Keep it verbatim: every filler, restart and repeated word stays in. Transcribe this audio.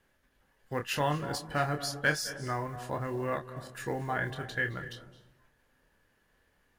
Vachon is perhaps best known for her work with Troma Entertainment.